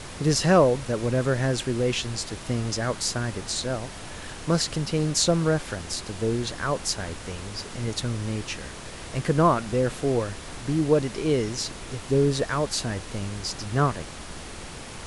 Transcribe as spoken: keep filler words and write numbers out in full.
It is held that whatever has relations to things outside itself must contain some reference to those outside things in its own nature, and could not, therefore, be what it is if those outside things did not